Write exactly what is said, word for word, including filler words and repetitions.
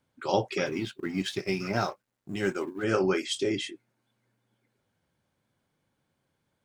golf caddies were used to hanging out near the railway station.